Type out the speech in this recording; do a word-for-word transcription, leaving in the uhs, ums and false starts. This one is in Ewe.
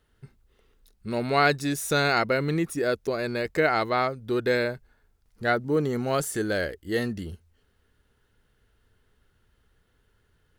nɔ mɔa dzi sẽe abe miniti etɔ̃ ene ke àva do ɖe Gagboni mɔ si le Yendi.